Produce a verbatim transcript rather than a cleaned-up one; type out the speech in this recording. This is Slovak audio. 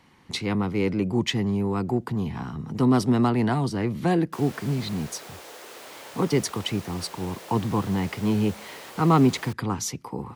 Či ma viedli k učeniu a ku knihám. Doma sme mali naozaj veľkú knižnicu. Otecko čítal skôr odborné knihy a mamička klasiku.